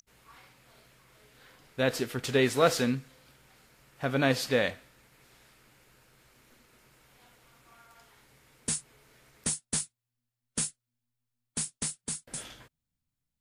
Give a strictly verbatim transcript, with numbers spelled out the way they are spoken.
That's it for today's lesson. Have a nice day.